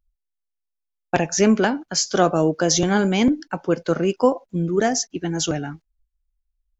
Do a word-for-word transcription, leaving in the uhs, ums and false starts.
Per exemple, es troba ocasionalment a Puerto Rico, Hondures i Veneçuela.